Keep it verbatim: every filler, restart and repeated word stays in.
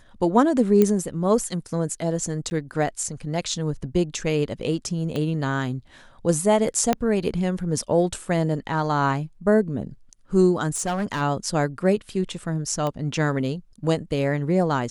But one of the reasons that most influenced Edison to regrets in connection with the big trade of eighteen eighty-nine was that it separated him from his old friend and ally, Bergman, who, on selling out, saw a great future for himself in Germany, went there and realized